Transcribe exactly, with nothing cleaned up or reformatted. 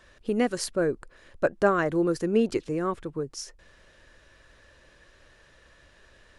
He never spoke, but died almost immediately afterwards.